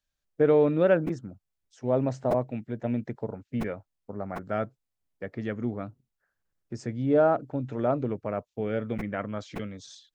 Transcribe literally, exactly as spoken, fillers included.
Pero no era el mismo. Su alma estaba completamente corrompida por la maldad de aquella bruja que seguía controlándolo para poder dominar naciones.